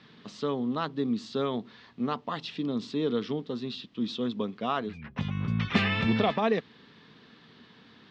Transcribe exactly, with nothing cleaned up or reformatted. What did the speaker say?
na demissão, na parte financeira, junto às instituições bancárias. O trabalho é